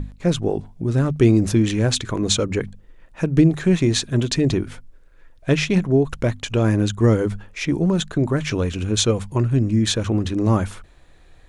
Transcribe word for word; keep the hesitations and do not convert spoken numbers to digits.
Caswell, without being enthusiastic on the subject, had been courteous and attentive. As she had walked back to Diana's Grove, she almost congratulated herself on her new settlement in life.